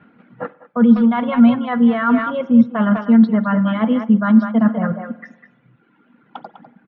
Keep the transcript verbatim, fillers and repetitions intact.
Originàriament hi havia àmplies instal·lacions de balnearis i banys terapèutics.